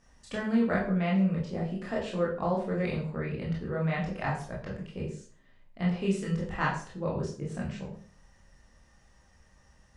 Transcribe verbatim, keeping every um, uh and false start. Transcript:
Sternly reprimanding Mitya, he cut short all further inquiry into the romantic aspect of the case, and hastened to pass to what was essential.